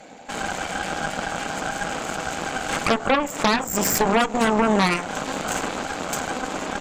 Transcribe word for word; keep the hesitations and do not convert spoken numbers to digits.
В какой фазе сегодня Луна?